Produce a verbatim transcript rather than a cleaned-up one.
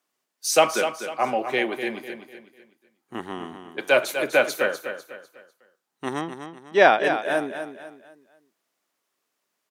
something, something I'm okay I'm with okay anything. With anything. Mm-hmm. If that's if that's, if that's, if that's fair. fair. Mm-hmm. Mm-hmm. Yeah, yeah, and, and, and, and, and